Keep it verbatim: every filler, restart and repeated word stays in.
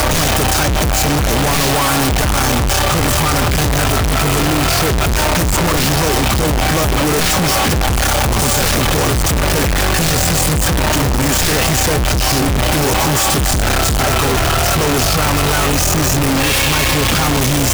Had to pipe up some like wanna wine and dine. Couldn't find a thing, had to think of a new trick. This one he wrote in cold blood with a toothpick. Put second thought it's too quick. His assistant took you, you scared, he said, shoot through acoustics. Psycho, flow is drowning loud, he's seasoning with micro power, he's